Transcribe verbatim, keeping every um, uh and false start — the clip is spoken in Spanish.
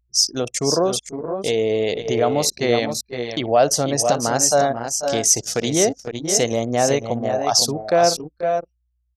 Los churros, los churros eh, digamos, que, digamos que igual son, igual esta, son masa esta masa que se fríe, que se, fríe, se le añade se como añade azúcar, como azúcar